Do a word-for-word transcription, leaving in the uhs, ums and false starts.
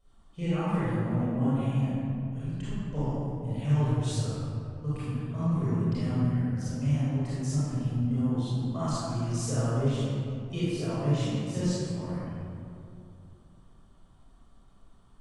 He had offered her only one hand, but he took both and held her so, looking hungrily down at her as a man looks at something he knows must be his salvation, if salvation exists for him.